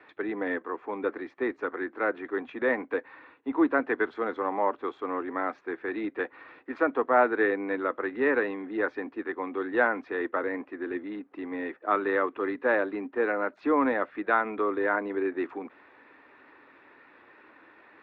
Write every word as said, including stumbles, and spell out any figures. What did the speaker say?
Esprime profonda tristezza per il tragico incidente in cui tante persone sono morte o sono rimaste ferite. Il Santo Padre nella preghiera invia sentite condoglianze ai parenti delle vittime, alle autorità e all'intera nazione, affidando le anime dei defunti